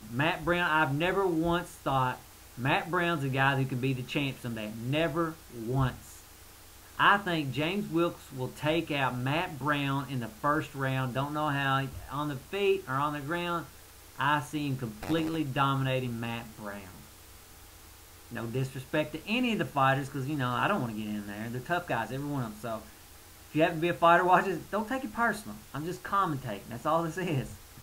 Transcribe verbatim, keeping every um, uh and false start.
Matt Brown, I've never once thought Matt Brown's a guy who could be the champ someday. Never once. I think James Wilkes will take out Matt Brown in the first round. Don't know how, on the feet or on the ground. I see him completely dominating Matt Brown. No disrespect to any of the fighters, because, you know, I don't want to get in there. They're tough guys, every one of them. So, if you happen to be a fighter watching, don't take it personal. I'm just commentating. That's all this is.